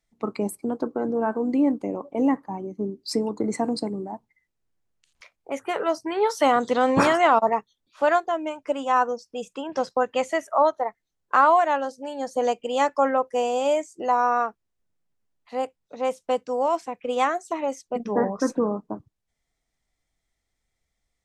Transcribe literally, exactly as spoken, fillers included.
porque es que no te pueden durar un día entero en la calle sin, sin utilizar un celular. Es que los niños de antes y los niños de ahora fueron también criados distintos, porque esa es otra. Ahora a los niños se les cría con lo que es la re- respetuosa, crianza respetuosa. Respetuosa.